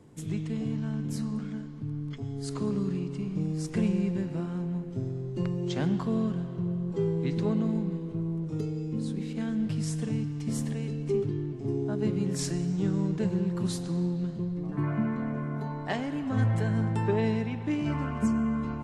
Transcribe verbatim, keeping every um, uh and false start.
Di tela azzurra scoloriti scrivevamo, c'è ancora il tuo nome sui fianchi stretti stretti, avevi il segno del costume, eri matta per i Beatles